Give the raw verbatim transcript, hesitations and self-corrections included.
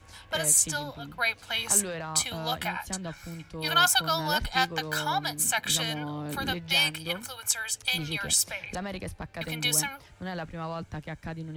but it's still a great place allora, to look at. You can also go look at the comment section diciamo, for the big influencers in your space. L'America è spaccata in due. Non è la prima volta che accade in un